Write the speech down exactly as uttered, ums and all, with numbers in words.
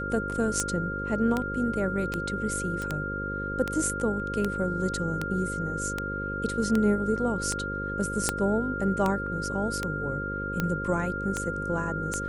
that Thurston had not been there ready to receive her, but this thought gave her little uneasiness. It was nearly lost, as the storm and darkness also were, in the brightness and gladness